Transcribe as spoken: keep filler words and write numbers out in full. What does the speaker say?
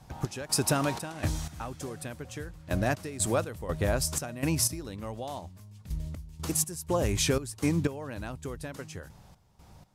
projects atomic time, outdoor temperature, and that day's weather forecasts on any ceiling or wall. Its display shows indoor and outdoor temperature,